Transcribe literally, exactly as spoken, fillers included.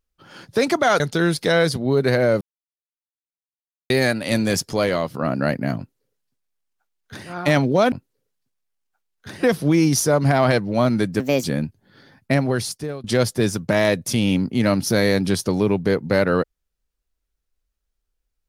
Think about Panthers guys would have been in this playoff run right now. Wow. And what if we somehow have won the division and we're still just as a bad team, you know what I'm saying, just a little bit better?